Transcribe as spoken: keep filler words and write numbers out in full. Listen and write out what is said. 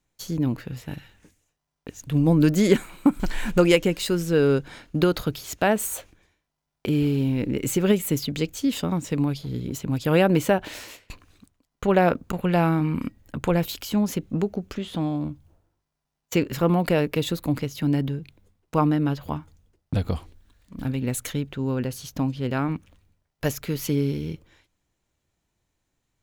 donc ça, tout le monde le dit. Donc il y a quelque chose d'autre qui se passe. Et c'est vrai que c'est subjectif, hein, c'est moi qui, c'est moi qui regarde, mais ça, pour la, pour la, pour la fiction, c'est beaucoup plus en... C'est vraiment quelque chose qu'on questionne à deux, voire même à trois. D'accord. Avec la script ou l'assistant qui est là. Parce que c'est...